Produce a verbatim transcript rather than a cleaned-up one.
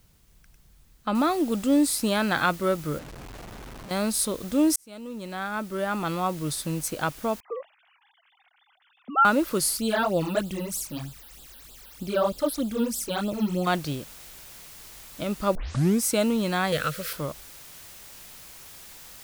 Amango dunsia na abrɛbrɛ. Nanso dunsia no nyinaa abere ama no aboro so nti aporɔporɔ. Maame fosua wɔ mma dunsia. Deɛ ɔtɔ so dunsia no mmoa deɛ. Mpaboa dunsia no nyinaa yɛ afoforɔ.